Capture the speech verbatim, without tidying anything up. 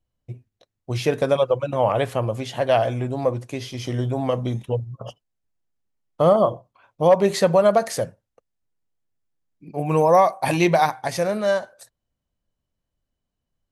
والشركه دي انا ضامنها وعارفها، ما فيش حاجه، الهدوم ما بتكشش، الهدوم ما بتوضحش. اه. هو بيكسب وانا بكسب، ومن وراه ليه بقى؟ عشان انا